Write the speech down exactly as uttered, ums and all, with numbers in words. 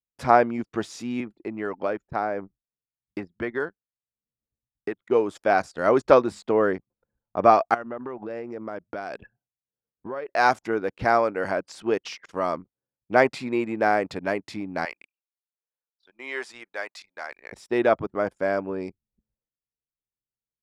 time you've perceived in your lifetime is bigger, it goes faster. I always tell this story about I remember laying in my bed right after the calendar had switched from nineteen eighty-nine to nineteen ninety. So New Year's Eve, nineteen ninety. I stayed up with my family.